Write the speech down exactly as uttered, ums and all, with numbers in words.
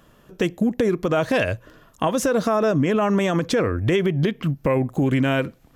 கூட்ட இருப்பதாக அவசரகால மேலாண்மை அமைச்சர் டேவிட் லிட்டில்ப்ரவுட் கூறினார்.